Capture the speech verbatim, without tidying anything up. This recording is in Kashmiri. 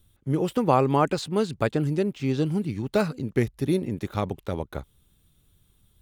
مےٚ اوس نہٕ والمارٹس منٛز بچن ہٕنٛدین چیزن ہُند یوتاہ بہترین انتخابک توقع۔